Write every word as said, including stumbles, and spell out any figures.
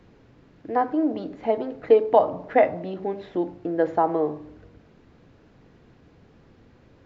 nothing beats having Claypot Crab Bee Hoon Soup in the summer